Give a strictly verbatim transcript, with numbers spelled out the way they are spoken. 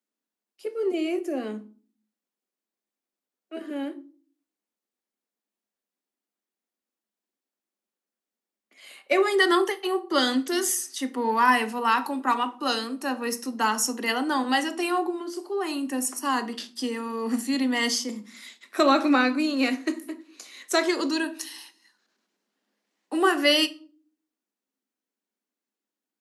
Que bonito. Aham. Eu ainda não tenho plantas, tipo, ah, eu vou lá comprar uma planta, vou estudar sobre ela, não. Mas eu tenho algumas suculentas, sabe? Que, que eu viro e mexe, coloco uma aguinha. Só que o duro. Uma vez.